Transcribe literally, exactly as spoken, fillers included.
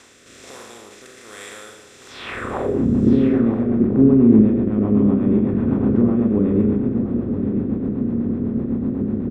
Driveway.